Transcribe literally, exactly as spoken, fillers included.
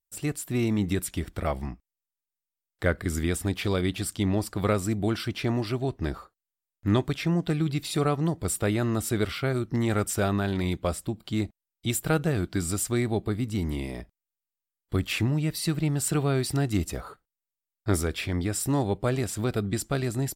последствиями детских травм. Как известно, человеческий мозг в разы больше, чем у животных, но почему-то люди все равно постоянно совершают нерациональные поступки и страдают из-за своего поведения. Почему я все время срываюсь на детях? Зачем я снова полез в этот бесполезный спорт?